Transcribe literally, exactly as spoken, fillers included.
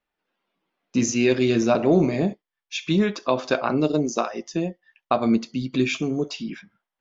Die Serie "Salome" spielt auf der anderen Seite aber mit biblischen Motiven.